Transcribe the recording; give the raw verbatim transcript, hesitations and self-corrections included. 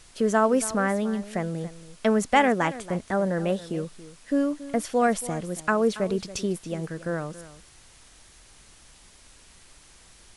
He was always smiling and friendly, and was better liked than Eleanor Mayhew, who, as Flora said, was always ready to tease the younger girls.